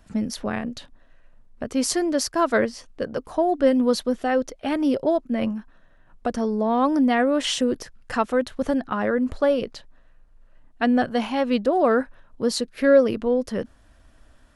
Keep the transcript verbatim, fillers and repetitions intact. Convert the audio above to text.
Vince went, but he soon discovered that the coal bin was without any opening, but a long, narrow chute covered with an iron plate, and that the heavy door was securely bolted.